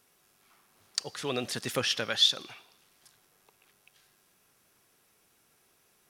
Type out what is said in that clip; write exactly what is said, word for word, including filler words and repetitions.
Och från den trettioförsta versen.